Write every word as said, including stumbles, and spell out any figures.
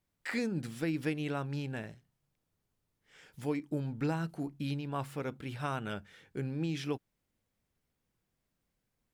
când vei veni la mine? Voi umbla cu inima fără prihană în mijloc